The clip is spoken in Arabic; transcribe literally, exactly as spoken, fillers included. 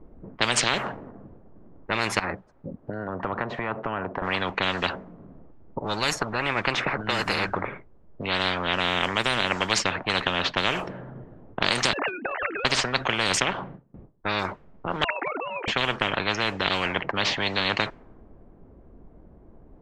ثمان ساعات. ثمان ساعات. مم، انت ما كانش في وقت طبعا للتمرين والكلام ده؟ والله صدقني ما كانش في حتى وقت مم. اكل. يعني انا عامه انا بس احكي لك انا اشتغلت. آه، انت دلوقتي في سنك كليه صح؟ اه. أما الشغل بتاع الاجازات ده او اللي بتمشي من دنيتك